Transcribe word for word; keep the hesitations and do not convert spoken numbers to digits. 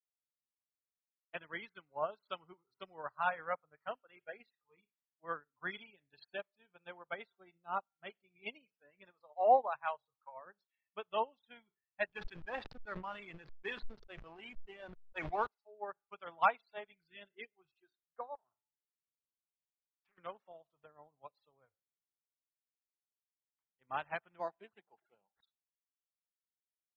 And the reason was some who some who were higher up in the company basically were greedy and deceptive, and they were basically not making anything, and it was all a house of cards. But those who had just invested their money in this business they believed in, they worked for, put their life savings in, it was just gone through no fault of their own whatsoever. It might happen to our physical selves.